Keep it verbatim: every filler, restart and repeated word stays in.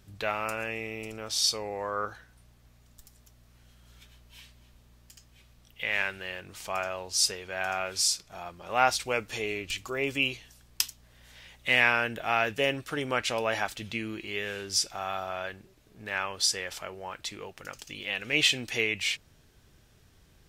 dinosaur, and then files, save as, uh, my last web page, Gravy. And uh, then pretty much all I have to do is uh, now say if I want to open up the animation page,